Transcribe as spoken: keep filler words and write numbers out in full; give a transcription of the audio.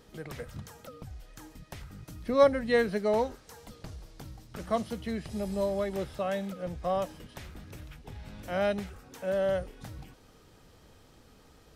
a little bit. two hundred years ago, the Constitution of Norway was signed and passed, and uh,